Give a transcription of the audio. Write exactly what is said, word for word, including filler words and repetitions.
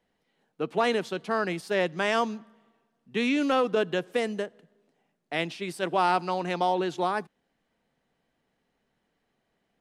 The plaintiff's attorney said, "Ma'am, do you know the defendant?" And she said, "Why, I've known him all his life."